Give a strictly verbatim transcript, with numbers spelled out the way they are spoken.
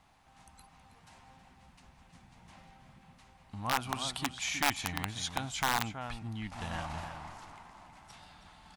Might as well just keep shooting. We're just going to try and pin you down.